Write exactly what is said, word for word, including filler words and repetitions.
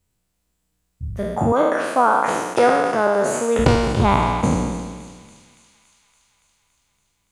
The quick fox jumped on the sleeping cat.